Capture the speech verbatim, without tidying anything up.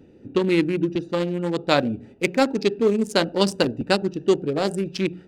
U tome je vid učestvovanju u novotariji. E kako će to insan ostaviti, kako će to prevazići,